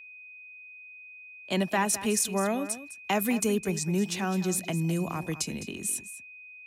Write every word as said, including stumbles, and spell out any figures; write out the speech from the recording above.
In a fast-paced world, every day brings new challenges and new opportunities.